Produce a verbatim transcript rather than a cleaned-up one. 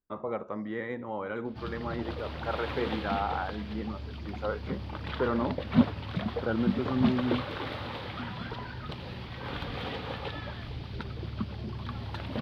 a pagar también, o va a haber algún problema ahí de que va a tocar referir a alguien o hacer quién sabe qué, pero no, realmente son muy